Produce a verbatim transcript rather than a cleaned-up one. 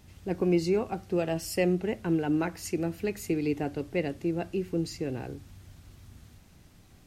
La Comissió actuarà sempre amb la màxima flexibilitat operativa i funcional.